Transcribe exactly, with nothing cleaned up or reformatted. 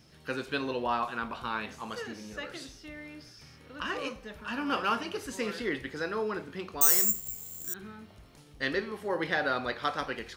because it's been a little while and I'm behind on my Steven Universe. Second series? It looks I, a little different. I don't know. No, I think it's the same series because I know one is the Pink Lion. Uh-huh. And maybe before we had um, like Hot Topic